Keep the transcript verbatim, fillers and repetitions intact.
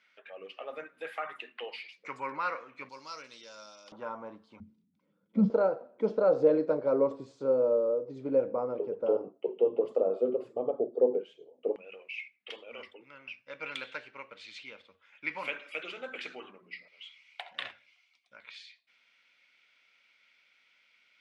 καλός, αλλά δεν, δεν φάνηκε τόσο. Και ο Μπολμάρο, και ο Μπολμάρο είναι για, για Αμερική. Και ο, Στρα, και ο Στραζέλ ήταν καλός της, uh, της Βιλερμπάν αρκετά. Το, το, το, το Στραζέλ τον θυμάμαι από πρόπερση. Τρομερός. Τρομερός πολύ. Ναι, ναι. Έπαιρνε λεπτάκι πρόπερση, ισχύει αυτό. Λοιπόν, Φέ, φέτος δεν έπαιξε πολύ νομίζω. Ε, εντάξει.